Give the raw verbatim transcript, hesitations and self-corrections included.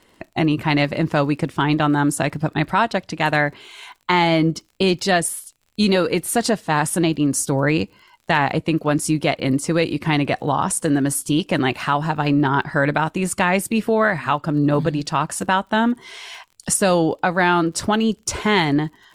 any kind of info we could find on them so I could put my project together. And it just, you know, it's such a fascinating story that I think once you get into it, you kind of get lost in the mystique and like, how have I not heard about these guys before? How come nobody mm-hmm. talks about them? So around twenty ten,